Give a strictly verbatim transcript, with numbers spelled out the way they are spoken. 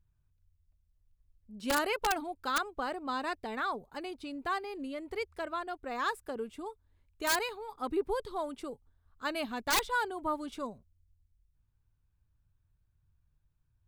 જ્યારે પણ હું કામ પર મારા તણાવ અને ચિંતાને નિયંત્રિત કરવાનો પ્રયાસ કરું છું ત્યારે હું અભિભૂત હોઉં છું અને હતાશા અનુભવું છું.